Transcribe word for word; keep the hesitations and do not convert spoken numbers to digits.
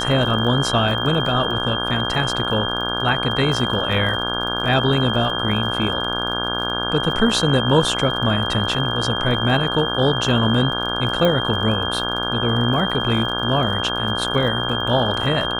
its head on one side, went about with a fantastical, lackadaisical air, babbling about green field. But the person that most struck my attention was a pragmatical old gentleman in clerical robes, with a remarkably large and square but bald head.